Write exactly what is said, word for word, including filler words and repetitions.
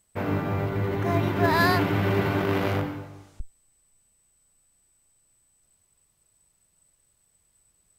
あかりは